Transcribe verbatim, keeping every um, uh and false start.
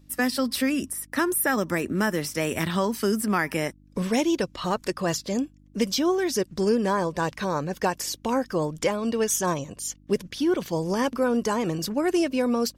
special treats. Come celebrate Mother's Day at Whole Foods Market. Ready to pop the question? The jewelers at Blue Nile dot com have got sparkle down to a science with beautiful lab-grown diamonds worthy of your most